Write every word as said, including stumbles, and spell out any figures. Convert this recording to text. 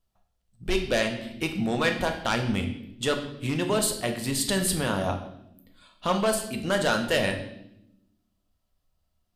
Big bang एक moment था time में जब यूनिवर्स एग्जिस्टेंस में आया। हम बस इतना जानते हैं